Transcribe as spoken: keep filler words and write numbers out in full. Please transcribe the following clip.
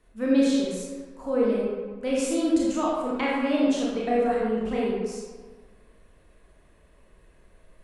vermicious, coiling, they seemed to drop from every inch of the overhanging plains.